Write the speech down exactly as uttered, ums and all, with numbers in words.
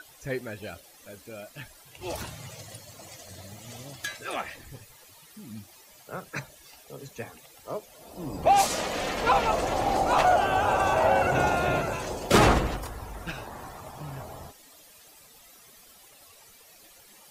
Tape measure. Let's do it. hmm. Oh, that was jammed. Oh. Mm. Oh!